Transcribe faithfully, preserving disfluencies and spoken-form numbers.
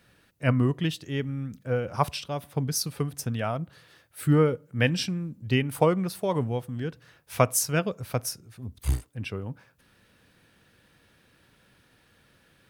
ermöglicht eben äh, Haftstrafen von bis zu fünfzehn Jahren für Menschen, denen Folgendes vorgeworfen wird: Verzwer- Verz- pff, Entschuldigung.